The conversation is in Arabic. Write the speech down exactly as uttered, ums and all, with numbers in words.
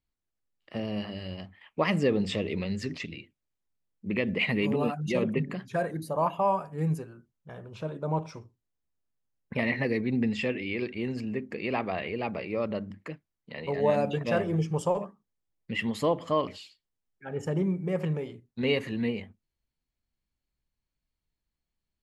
آه واحد زي بن شرقي ما ينزلش ليه؟ بجد احنا جايبينه هو بن يقعد شرقي بن دكه. شرقي بصراحه ينزل، يعني بن شرقي ده ماتشه. يعني احنا جايبين بن شرقي يل- ينزل دكه، يلعب يلعب يقعد على الدكه. يعني انا هو مش بن شرقي فاهم. مش مصاب، مش مصاب خالص. يعني سليم مية في المية. مية في المية.